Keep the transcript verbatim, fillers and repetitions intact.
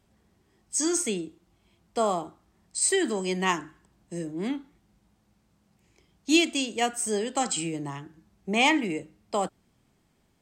仔细到速度的人嗯，有的要自由到全能，慢旅到